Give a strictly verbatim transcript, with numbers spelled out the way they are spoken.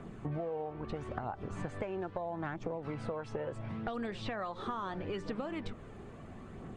wool, which is uh, sustainable natural resources. Owner Cheryl Hahn is devoted to